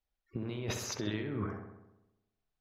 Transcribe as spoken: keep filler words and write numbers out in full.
Níos lú